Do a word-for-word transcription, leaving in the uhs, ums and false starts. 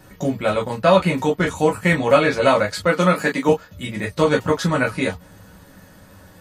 Cumpla lo contaba aquí en COPE Jorge Morales de Laura, experto energético y director de Próxima Energía.